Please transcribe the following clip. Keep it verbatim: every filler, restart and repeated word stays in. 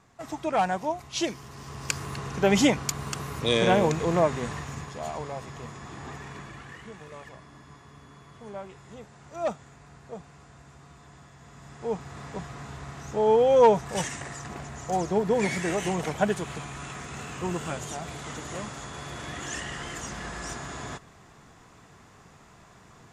속도를 안 하고 힘, 그 다음에 힘, 네. 그 다음에 올라가게. 자, 올라가줄게. 힘 올라가서 힘 올라가게. 힘. 어, 어, 오, 오, 오, 오, 오, 너무 너무 높은데 이거 너무 높아. 반대쪽도 너무 높아요. 자, 이쪽도.